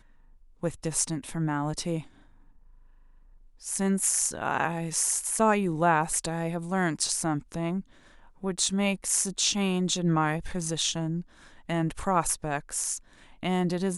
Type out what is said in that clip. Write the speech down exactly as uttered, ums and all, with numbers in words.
with distant formality. Since I saw you last, I have learnt something which makes a change in my position and prospects, and it is